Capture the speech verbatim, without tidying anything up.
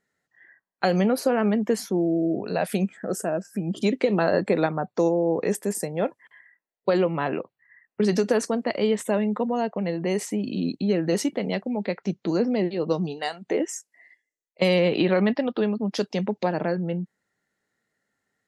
Al menos solamente su la fin o sea, fingir que ma que la mató este señor fue lo malo. Pero si tú te das cuenta, ella estaba incómoda con el Desi y y el Desi tenía como que actitudes medio dominantes, eh, y realmente no tuvimos mucho tiempo para realmente